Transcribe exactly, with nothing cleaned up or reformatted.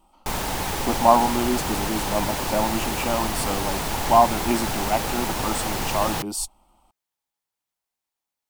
with Marvel movies, because it is run like a television show, and so, like, while there is a director, the person in charge is